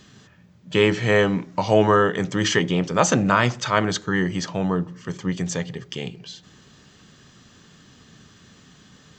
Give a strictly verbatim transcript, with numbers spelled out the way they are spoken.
gave him a homer in three straight games. And that's the ninth time in his career he's homered for three consecutive games.